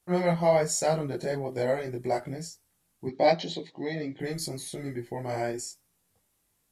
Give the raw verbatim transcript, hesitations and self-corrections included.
Remember how I sat on the table there in the blackness, with patches of green and crimson swimming before my eyes.